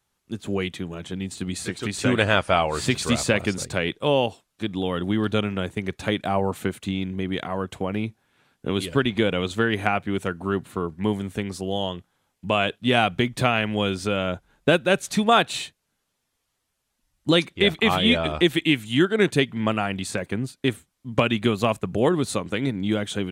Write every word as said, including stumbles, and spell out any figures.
It's way too much. It needs to be sixty seconds. Two and a half hours. Sixty seconds tight. Oh, good Lord. We were done in, I think, a tight hour fifteen, maybe hour twenty. It was yeah. pretty good. I was very happy with our group for moving things along. But yeah, big time was uh, that. That's too much. Like yeah, if if I, you uh... if if you're gonna take ninety seconds, if Buddy goes off the board with something and you actually have